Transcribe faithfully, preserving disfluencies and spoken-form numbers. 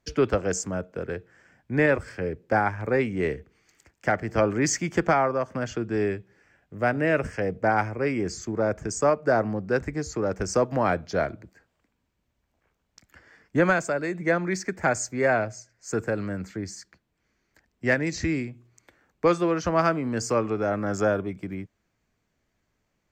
دو تا قسمت داره: نرخ بهره کپیتال ریسکی که پرداخت نشده و نرخ بهره صورت حساب در مدتی که صورت حساب معجل بود. یه مسئله دیگه هم ریسک تسویه است، ستلمنت ریسک. یعنی چی؟ باز دوباره شما همین مثال رو در نظر بگیرید.